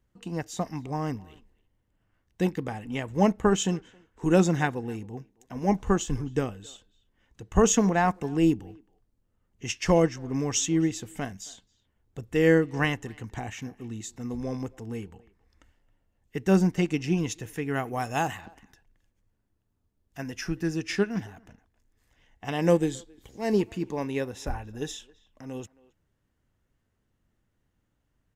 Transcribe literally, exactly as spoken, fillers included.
looking at something blindly. Think about it. You have one person who doesn't have a label and one person who does. The person without the label is charged with a more serious offense, but they're granted a compassionate release than the one with the label. It doesn't take a genius to figure out why that happened. And the truth is, it shouldn't happen. And I know there's plenty of people on the other side of this. I know